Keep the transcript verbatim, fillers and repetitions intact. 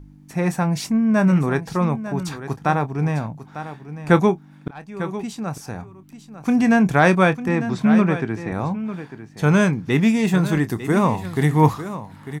세상 신나는 세상 노래 틀어놓고 신나는 자꾸 노래 따라 부르네요. 자꾸 따라 부르네요. 결국 라디오로 핏이 났어요. 쿤디는 드라이브 할 때 무슨 노래 들으세요? 저는 내비게이션 소리 듣고요. 그리고